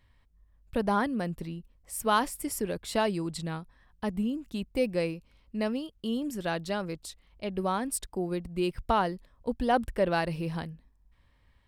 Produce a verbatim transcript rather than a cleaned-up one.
ਪ੍ਰਧਾਨ ਮੰਤਰੀ ਸਵਾਸਥਯ ਸੁਰਕਸ਼ਾ ਯੋਜਨਾ ਅਧੀਨ ਕੀਤੇ ਗਏ ਨਵੇਂ ਏਮਜ਼ ਰਾਜਾਂ ਵਿੱਚ ਐਡਵਾਂਸਡ ਕੋਵਿਡ ਦੇਖਭਾਲ ਉਪਲਬਧ ਕਰਵਾ ਰਹੇ ਹਨ।